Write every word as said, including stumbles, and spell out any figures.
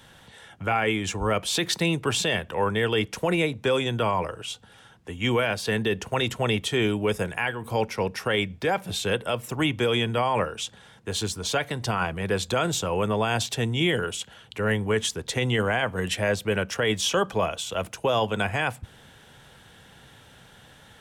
Values were up sixteen percent, or nearly twenty-eight billion dollars. The U S ended twenty twenty-two with an agricultural trade deficit of three billion dollars. This is the second time it has done so in the last ten years, during which the ten-year average has been a trade surplus of twelve and a half.